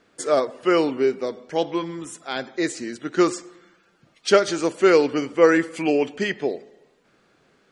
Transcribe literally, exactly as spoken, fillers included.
It's uh, filled with uh, problems and issues because churches are filled with very flawed people.